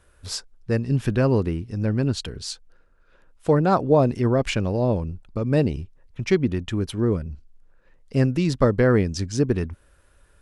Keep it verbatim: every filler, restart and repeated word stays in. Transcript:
than infidelity in their ministers. For not one eruption alone, but many, contributed to its ruin, and these barbarians exhibited